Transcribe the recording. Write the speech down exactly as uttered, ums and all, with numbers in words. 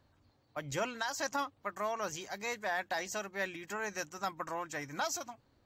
और जुल नस इथों पेट्रोल असी अगे पै ढाई सौ रुपया लीटर देते तो पेट्रोल चाहिए नस इथों।